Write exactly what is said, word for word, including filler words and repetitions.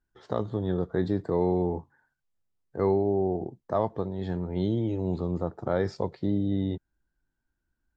Estados Unidos, acredito. Eu, eu tava planejando ir uns anos atrás, só que